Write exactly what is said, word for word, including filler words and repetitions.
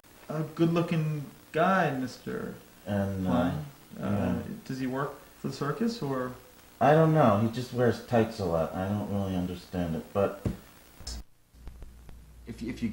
a good-looking guy, Mister And uh, uh, yeah. Does he work for the circus, or? I don't know. He just wears tights a lot. I don't really understand it, but if if you